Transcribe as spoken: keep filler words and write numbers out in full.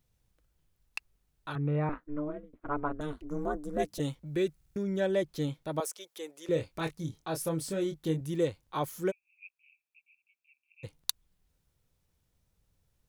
Anea noel ramadan jumat dilece bet nunya lece tabaski kendile paki assumption i kendile afule